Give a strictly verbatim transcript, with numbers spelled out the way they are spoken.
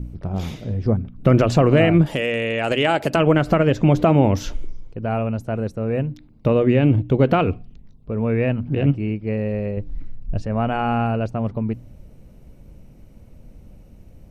Eh, Joan. Doncs el saludem. Eh, Adrià, ¿qué tal? Buenas tardes, ¿cómo estamos? ¿Qué tal? Buenas tardes, ¿todo bien? Todo bien, ¿tú qué tal? Pues muy bien, bien. Aquí que la semana la estamos convirtiendo